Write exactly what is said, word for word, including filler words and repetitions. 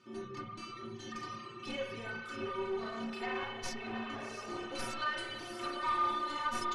Give your cruel cat